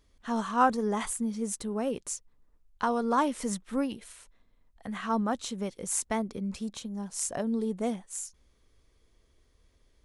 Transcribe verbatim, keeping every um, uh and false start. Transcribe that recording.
How hard a lesson it is to wait. Our life is brief, and how much of it is spent in teaching us only this.